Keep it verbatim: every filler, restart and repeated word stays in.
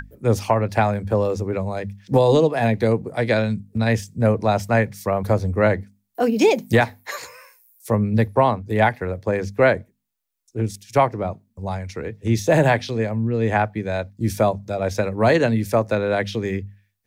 those hard Italian pillows that we don't like. Well, a little anecdote. I got a nice note last night from cousin Greg. Oh, you did? Yeah. From Nick Braun, the actor that plays Greg, who's who talked about The Lion Tree. He said, actually, I'm really happy that you felt that I said it right and you felt that it actually